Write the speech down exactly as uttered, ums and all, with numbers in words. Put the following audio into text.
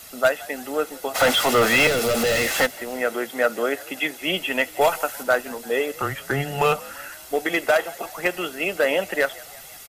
A cidade tem duas importantes rodovias, a B R cento e um e a duzentos e sessenta e dois, que divide, né, corta a cidade no meio, então a gente tem uma mobilidade um pouco reduzida entre as